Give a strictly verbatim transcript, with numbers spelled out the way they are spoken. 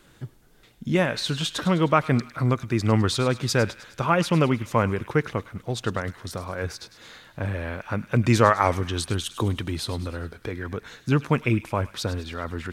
Yeah, so just to kind of go back and, and look at these numbers. So like you said, the highest one that we could find, we had a quick look, and Ulster Bank was the highest. Uh, and, and these are averages. There's going to be some that are a bit bigger, but zero point eight five percent is your average